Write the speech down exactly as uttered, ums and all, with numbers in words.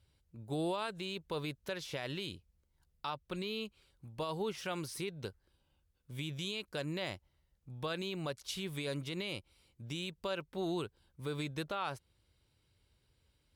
गोवा दी पवित्तर शैली अपनी बहुश्रमसिद्ध विधियें कन्नै बनी मच्छी व्यंजनें दी भरपूर विविधता